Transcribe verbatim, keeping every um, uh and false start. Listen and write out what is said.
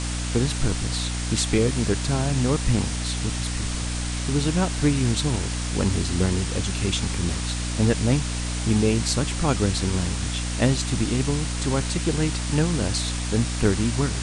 For this purpose, he spared neither time nor pains with his pupil. He was about three years old when his learned education commenced, and at length he made such progress in language as to be able to articulate no less than thirty words.